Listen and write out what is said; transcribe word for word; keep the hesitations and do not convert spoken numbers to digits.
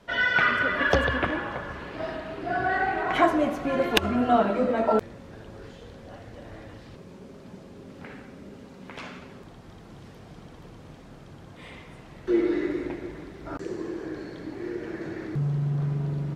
Trust me, it's beautiful. You know, you'll be like, oh.